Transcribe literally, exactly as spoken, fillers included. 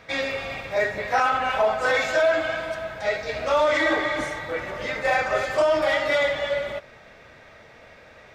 has become complacent and ignore you when you give them a strong mandate